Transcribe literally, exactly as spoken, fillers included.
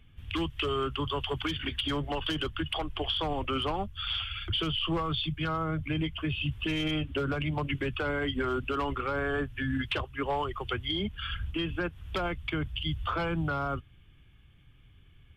d'autres, euh, d'autres entreprises, mais qui ont augmenté de plus de trente pour cent en deux ans, que ce soit aussi bien de l'électricité, de l'aliment du bétail, euh, de l'engrais, du carburant et compagnie, des aides P A C qui traînent à